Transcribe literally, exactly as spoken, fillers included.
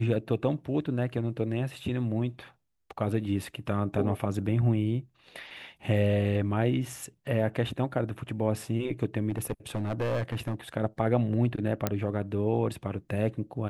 já tô tão puto, né, que eu não tô nem assistindo muito por causa disso, que tá, tá numa fase bem ruim. É, mas é a questão, cara, do futebol assim, que eu tenho me decepcionado é a questão que os caras pagam muito, né, para os jogadores, para o técnico,